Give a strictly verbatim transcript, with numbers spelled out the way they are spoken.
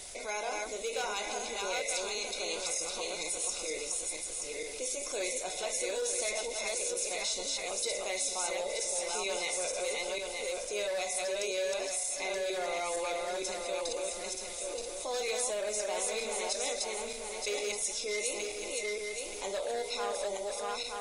Prada, the Vigo Icon Awards twenty twenty comprehensive security. This includes a flexible, stable case suspension, object-based firewalls for your network with D O S, DDoS, and U R L web routing filters, quality of service boundary management, V P N security, and the all-powerful Wi-Fi